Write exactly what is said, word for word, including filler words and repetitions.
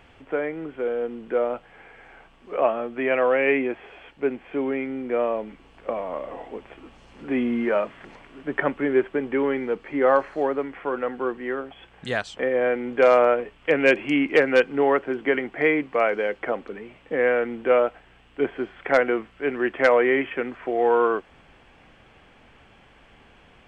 things, and uh, uh, the N R A has been suing um, uh, what's the uh, the company that's been doing the P R for them for a number of years. Yes, and uh, and that he and that North is getting paid by that company, and uh, this is kind of in retaliation for